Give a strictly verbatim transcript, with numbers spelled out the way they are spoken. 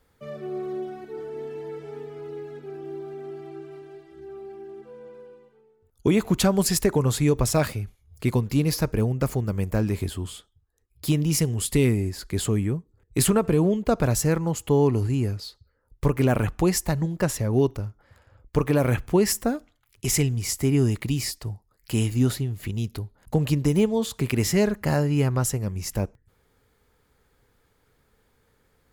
Hoy escuchamos este conocido pasaje que contiene esta pregunta fundamental de Jesús. ¿Quién dicen ustedes que soy yo? Es una pregunta para hacernos todos los días, porque la respuesta nunca se agota, porque la respuesta es el misterio de Cristo, que es Dios infinito, con quien tenemos que crecer cada día más en amistad.